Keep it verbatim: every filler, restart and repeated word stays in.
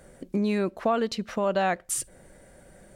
new quality products.